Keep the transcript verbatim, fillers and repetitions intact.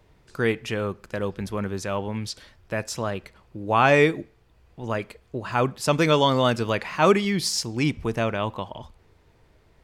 great joke that opens one of his albums. That's like, why, like, how, something along the lines of like, how do you sleep without alcohol?